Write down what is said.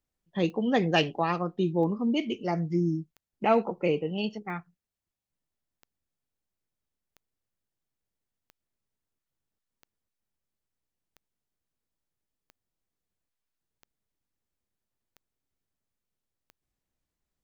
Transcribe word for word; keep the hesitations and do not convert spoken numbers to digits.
Thấy cũng rảnh rảnh quá, còn tí vốn không biết định làm gì. Đâu, cậu kể tớ nghe xem nào.